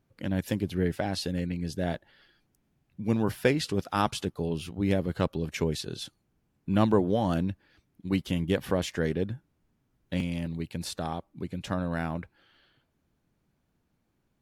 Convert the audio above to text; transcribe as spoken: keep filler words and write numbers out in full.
and I think it's very fascinating, is that when we're faced with obstacles, we have a couple of choices. Number one, we can get frustrated and we can stop, we can turn around.